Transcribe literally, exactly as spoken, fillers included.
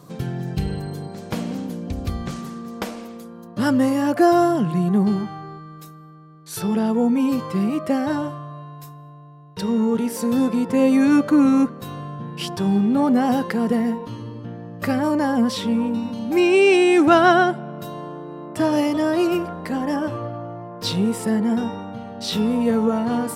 雨上がりの空を見ていた。通り過ぎてゆく人の中で悲しみは絶えないから、小さな幸せ